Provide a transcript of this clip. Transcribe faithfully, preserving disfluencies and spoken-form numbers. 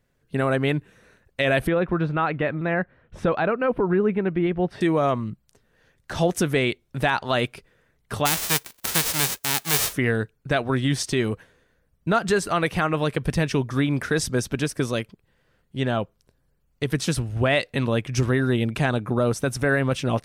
You know what I mean? And I feel like we're just not getting there. So I don't know if we're really going to be able to um, cultivate that like classic Christmas atmosphere that we're used to. Not just on account of like a potential green Christmas, but just because like, you know, if it's just wet and like dreary and kind of gross, that's very much an al-